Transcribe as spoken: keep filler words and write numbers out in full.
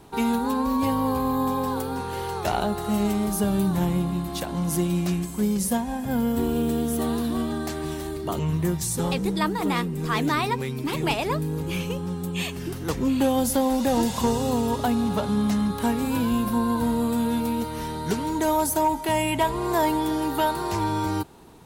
Yêu nhau cả thế giới này chẳng gì quý giá hơn bằng được sống. Em thích lắm anh à, thoải mái lắm, mát mẻ lắm. Lúc đó dẫu đau khổ anh vẫn thấy vui, lúc đó dẫu cay đắng anh vẫn